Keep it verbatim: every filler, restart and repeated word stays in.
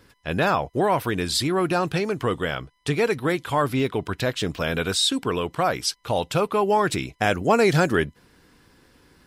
And now, we're offering a zero down payment program. To get a great car vehicle protection plan at a super low price, call Toco Warranty at one eight hundred